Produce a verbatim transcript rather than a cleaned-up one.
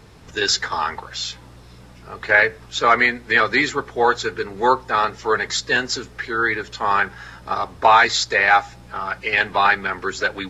this Congress. Okay? So, I mean, you know, these reports have been worked on for an extensive period of time uh, by staff uh, and by members that we